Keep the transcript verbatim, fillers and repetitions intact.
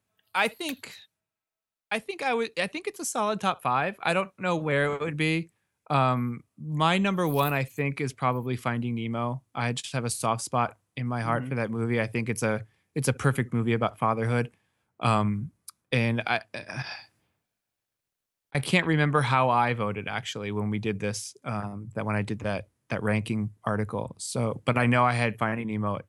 I think I think I would I think it's a solid top five. I don't know where it would be. Um, my number one, I think, is probably Finding Nemo. I just have a soft spot in my heart for Mhm. that movie. I think it's a it's a perfect movie about fatherhood. Um, and I I can't remember how I voted actually when we did this, um, that when I did that that ranking article. So but I know I had Finding Nemo at